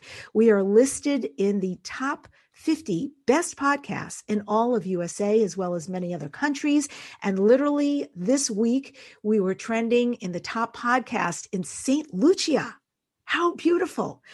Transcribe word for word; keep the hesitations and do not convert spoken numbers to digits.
We are listed in the top fifty best podcasts in all of U S A, as well as many other countries. And literally this week, we were trending in the top podcast in Saint Lucia. How beautiful.